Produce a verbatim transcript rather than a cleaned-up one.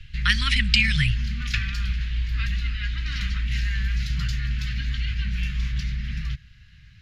I love him dearly.